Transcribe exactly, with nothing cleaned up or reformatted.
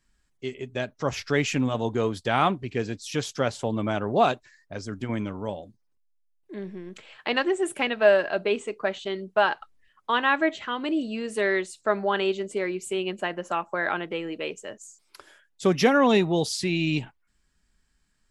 it, it, that frustration level goes down because it's just stressful no matter what, as they're doing their role. Mm-hmm. I know this is kind of a, a basic question, but on average, how many users from one agency are you seeing inside the software on a daily basis? So generally we'll see